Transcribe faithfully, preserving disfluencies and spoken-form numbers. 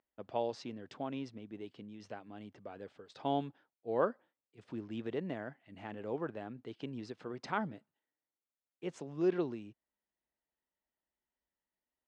a policy in their twenties, maybe they can use that money to buy their first home. Or if we leave it in there and hand it over to them, they can use it for retirement. It's literally